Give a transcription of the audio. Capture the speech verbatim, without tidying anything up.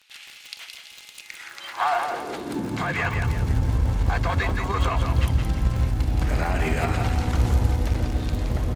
Ah, très bien. Attendez de nouveaux ordres. Claria.